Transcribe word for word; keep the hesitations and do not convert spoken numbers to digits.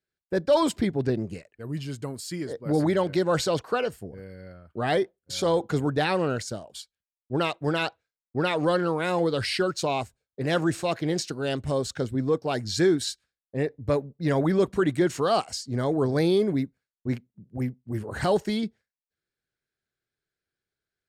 that those people didn't get. That we just don't see as blessings. Well, we don't yet. give ourselves credit for. Yeah. Right? Yeah. So, because we're down on ourselves. We're not, we're not, we're not running around with our shirts off in every fucking Instagram post because we look like Zeus. And it, but, you know, we look pretty good for us. You know, we're lean. We, we, we, we were healthy.